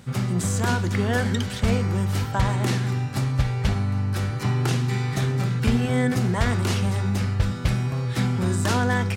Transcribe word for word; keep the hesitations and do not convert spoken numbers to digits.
and saw the girl who played with fire, being a mannequin was all I could